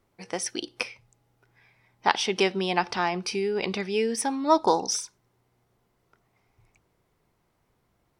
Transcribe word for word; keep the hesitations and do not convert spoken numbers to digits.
this week. That should give me enough time to interview some locals.